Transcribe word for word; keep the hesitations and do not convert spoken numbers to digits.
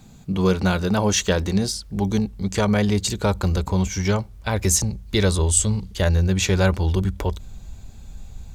Duvarın Ardına hoş geldiniz. Bugün mükemmelliyetçilik hakkında konuşacağım. Herkesin biraz olsun kendinde bir şeyler bulduğu bir podcast.